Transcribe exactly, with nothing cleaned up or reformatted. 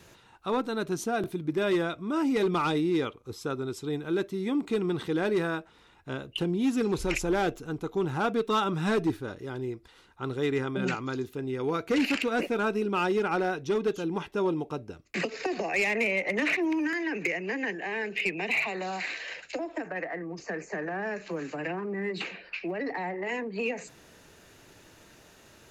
أود أن أتساءل في البداية، ما هي المعايير أستاذة نسرين التي يمكن من خلالها تمييز المسلسلات أن تكون هابطة أم هادفة يعني عن غيرها من الأعمال الفنية، وكيف تؤثر هذه المعايير على جودة المحتوى المقدم؟ بالطبع يعني نحن نعلم بأننا الآن في مرحلة تعتبر المسلسلات والبرامج والإعلام هي